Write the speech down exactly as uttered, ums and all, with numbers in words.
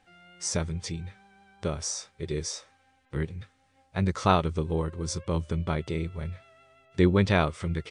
seventeen. Thus it is written, and the cloud of the Lord was above them by day when they went out from the